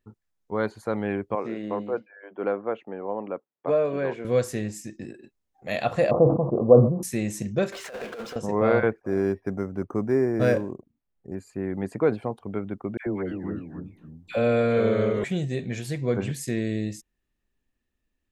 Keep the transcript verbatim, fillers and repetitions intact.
Ouais, c'est ça, mais je parle je parle pas C'est du de la vache, mais vraiment de la Ouais, partie, ouais, genre je vois, c'est c'est mais après après je pense que wagyu, c'est c'est le bœuf qui s'appelle comme ça, c'est pas Ouais, c'est c'est bœuf de Kobe et Ouais. ou et c'est mais c'est quoi la différence entre bœuf de Kobe et wagyu? Heu, aucune idée, mais je sais que Bah, wagyu, juste c'est c